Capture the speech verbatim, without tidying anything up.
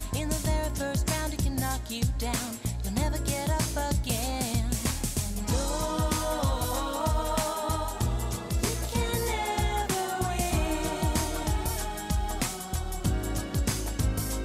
In the very first round, it can knock you down. You'll never get up again. And oh, you can never win.